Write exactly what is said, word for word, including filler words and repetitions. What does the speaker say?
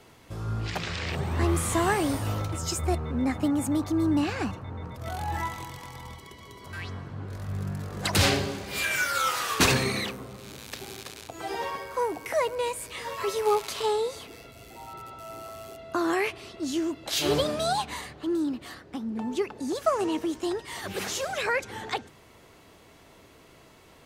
I'm sorry. It's just that nothing is making me mad. Oh, goodness. Are you okay? Are you kidding me? I mean, I know you're evil and everything, but you'd hurt a